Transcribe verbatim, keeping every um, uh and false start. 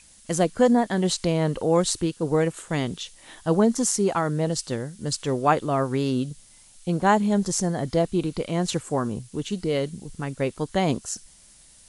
As I could not understand or speak a word of French, I went to see our minister, Mister Whitelaw Reid, and got him to send a deputy to answer for me, which he did, with my grateful thanks.